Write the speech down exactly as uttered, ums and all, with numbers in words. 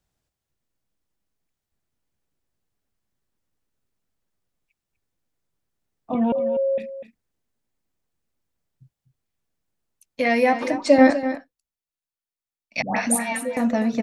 Ya yaptıkça ya sayarsan tabii ki